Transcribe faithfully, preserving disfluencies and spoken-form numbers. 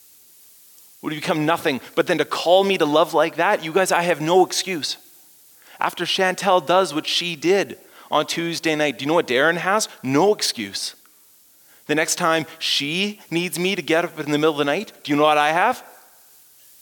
Would become nothing, but then to call me to love like that, you guys, I have no excuse. After Chantel does what she did on Tuesday night, do you know what Darren has? No excuse. The next time she needs me to get up in the middle of the night, do you know what I have?